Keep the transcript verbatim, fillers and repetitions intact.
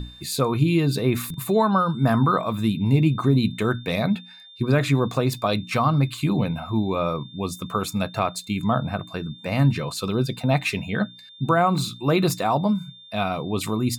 So he is a f- former member of the Nitty Gritty Dirt Band. He was actually replaced by John McEwen, who uh, was the person that taught Steve Martin how to play the banjo. So there is a connection here. Brown's latest album uh, was released